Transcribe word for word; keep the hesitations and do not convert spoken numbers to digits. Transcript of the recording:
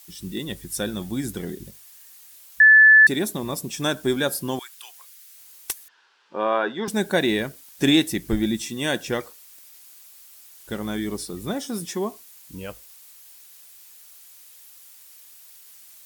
сегодняшний день официально выздоровели. Интересно, у нас начинают появляться новые топы. Южная Корея, третий по величине очаг коронавируса. Знаешь, из-за чего? Нет.